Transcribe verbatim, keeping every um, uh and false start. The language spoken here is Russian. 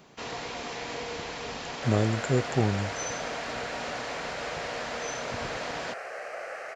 маленькая пони